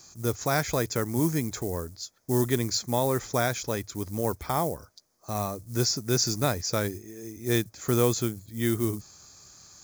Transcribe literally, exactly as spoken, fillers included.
the flashlights are moving towards, where we're getting smaller flashlights with more power. Uh, this this is nice. I it for those of you who